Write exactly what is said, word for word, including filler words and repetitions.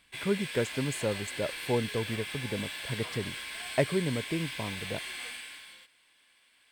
ꯑꯩꯈꯣꯏꯒꯤ customer ꯁꯔꯚꯤꯁꯇ phone ꯇꯧꯕꯤꯔꯛꯄꯒꯤꯗꯃꯛ ꯊꯥꯒꯠꯆꯔꯤ꯫ ꯑꯩꯈꯣꯏꯅ ꯃꯇꯦꯡ ꯄꯥꯡꯕꯗ